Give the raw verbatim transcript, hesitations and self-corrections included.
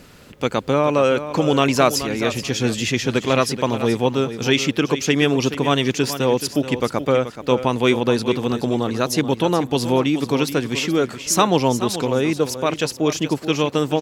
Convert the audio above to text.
P K P, ale komunalizacja. Ja się cieszę z dzisiejszej deklaracji pana wojewody, że jeśli tylko przejmiemy użytkowanie wieczyste od spółki P K P, to pan wojewoda jest gotowy na komunalizację, bo to nam pozwoli wykorzystać wysiłek samorządu z kolei do wsparcia społeczników, którzy o ten